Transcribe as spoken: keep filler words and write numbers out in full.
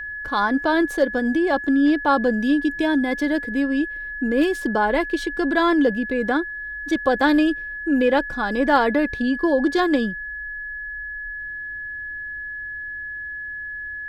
खान पान सरबंधी अपनियें पाबंदियें गी ध्यानै च रखदे होई में इस बारै किश घबरान लगी पेदा आं जे पता नेईं मेरा खाने दा आर्डर ठीक होग जां नेईं।